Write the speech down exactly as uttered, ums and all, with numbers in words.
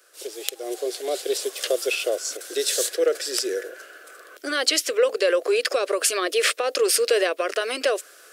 de am consumat trei sute patruzeci și șase, deci factura pe zero. În acest bloc de locuit cu aproximativ patru sute de apartamente au